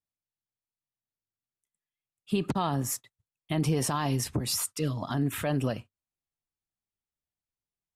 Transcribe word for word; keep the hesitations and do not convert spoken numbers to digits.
He paused, and his eyes were still unfriendly.